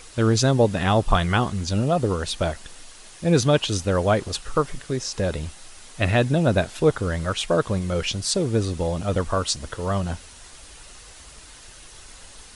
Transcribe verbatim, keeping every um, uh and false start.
They resembled the Alpine mountains in another respect, inasmuch as their light was perfectly steady, and had none of that flickering or sparkling motion so visible in other parts of the corona.